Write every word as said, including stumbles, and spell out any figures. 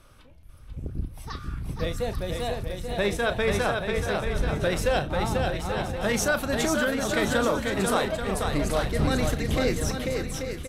Pace, pace, pace up, pace up, pace up, pace up, pace up, pace up, pace up for the children. Okay, Jello, inside, inside. He's like, give money to the kids, the kids.